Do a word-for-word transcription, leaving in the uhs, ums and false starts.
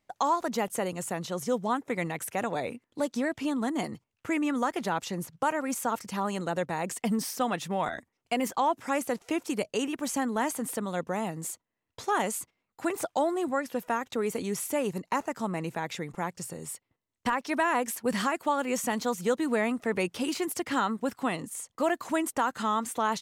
All the jet-setting essentials you'll want for your next getaway, like European linen, premium luggage options, buttery soft Italian leather bags, and so much more. And is all priced at fifty to eighty percent less than similar brands. Plus, Quince only works with factories that use safe and ethical manufacturing practices. Pack your bags with high-quality essentials you'll be wearing for vacations to come with Quince. Go to quince.com slash